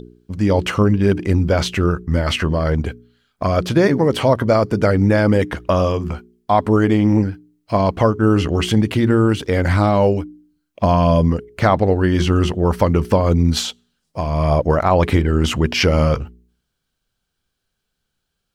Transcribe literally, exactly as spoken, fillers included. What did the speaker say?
of the Alternative Investor Mastermind. Uh, today, I want to talk about the dynamic of operating uh, partners or syndicators and how um, capital raisers or fund of funds uh, or allocators, which uh,